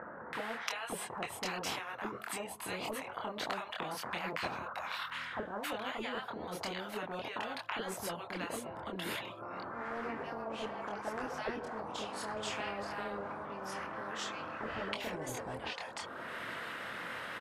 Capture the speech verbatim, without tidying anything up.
Das ist Tatjana, sie ist sechzehn und kommt aus Bergkarabach. Vor drei Jahren musste ihre Familie dort alles zurücklassen und fliehen. Ich vermisse meine Stadt.